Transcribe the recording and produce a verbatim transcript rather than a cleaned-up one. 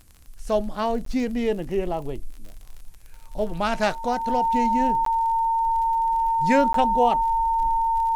សូមឲ្យជានានឹងគ្នាឡើងវិញឧបមាថាគាត់ធ្លាប់ជាយើងយើងខឹងគាត់